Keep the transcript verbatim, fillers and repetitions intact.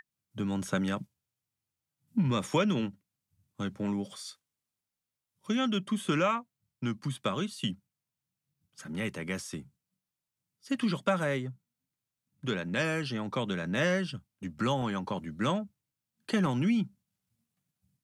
demande Samia. Ma foi non, répond l'ours. Rien de tout cela ne pousse par ici. Samia est agacée. C'est toujours pareil. De la neige et encore de la neige, du blanc et encore du blanc. Quel ennui!